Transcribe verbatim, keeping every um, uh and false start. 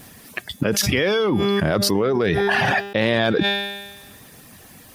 Let's go. Absolutely. And